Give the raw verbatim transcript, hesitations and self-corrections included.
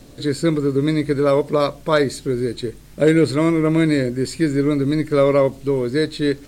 Ce sâmbătă, duminică, de la opt la paisprezece. Ariliosul Român rămâne deschis de luni duminică la ora opt douăzeci.